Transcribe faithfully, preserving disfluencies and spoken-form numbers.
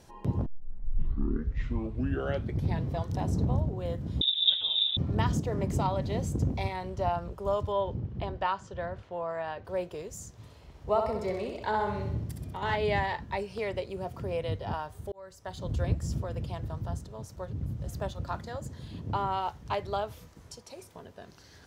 We are at the Cannes Film Festival with master mixologist and um, global ambassador for uh, Grey Goose. Welcome, Jimmy. Um, I, uh, I hear that you have created uh, four special drinks for the Cannes Film Festival, sport, uh, special cocktails. Uh, I'd love to taste one of them.